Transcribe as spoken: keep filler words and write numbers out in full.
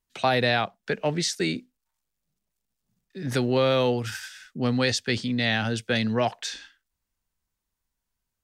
played out. But obviously the world, when we're speaking now, has been rocked